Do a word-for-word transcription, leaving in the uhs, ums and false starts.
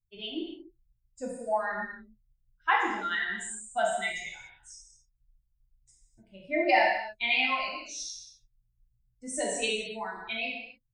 to form hydrogen ions plus nitrate ions. Okay, here we have N A O H dissociating to form Na